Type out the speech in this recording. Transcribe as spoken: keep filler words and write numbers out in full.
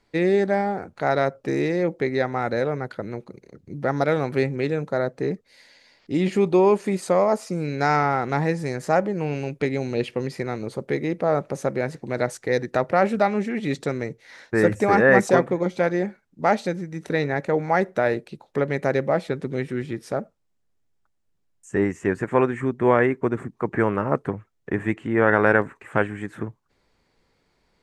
Era karatê, eu peguei amarela na ca- no, amarela não, vermelha no karatê. E judô eu fiz só assim na, na resenha, sabe? Não, não peguei um mestre pra me ensinar, não. Só peguei pra, pra saber assim como era as quedas e tal, pra ajudar no jiu-jitsu também. Só Sei, que tem uma sei. arte É, marcial que quando... eu gostaria bastante de treinar, que é o Muay Thai, que complementaria bastante o meu jiu-jitsu, sabe? Sei, sei. Você falou do judô aí, quando eu fui pro campeonato, eu vi que a galera que faz jiu-jitsu